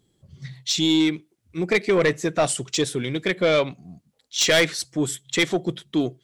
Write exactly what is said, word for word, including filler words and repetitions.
Și nu cred că e o rețetă a succesului, nu cred că ce ai spus, ce ai făcut tu